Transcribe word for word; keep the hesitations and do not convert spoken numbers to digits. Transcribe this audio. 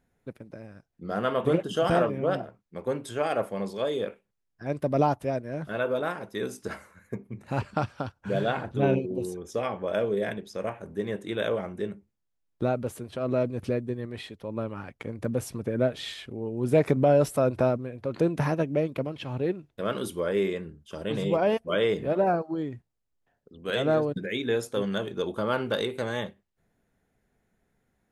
انت ما انا ما رجعت كنتش اعرف تاني اه. بقى، ما كنتش اعرف وانا صغير. يعني انت بلعت يعني اه. انا بلعت يا اسطى. بلعت، لا لا بس. وصعبة قوي يعني بصراحة، الدنيا تقيلة قوي عندنا. لا بس ان شاء الله يا ابني تلاقي الدنيا مشيت والله معاك انت، بس ما تقلقش و- وذاكر بقى يا اسطى. انت انت قلت لي امتحاناتك باين كمان شهرين. كمان اسبوعين، شهرين ايه، اسبوعين. يا اسبوعين. لهوي. يا اسبوعين يا لهوي. اسطى، ادعي لي يا اسطى والنبي ده، وكمان ده ايه كمان.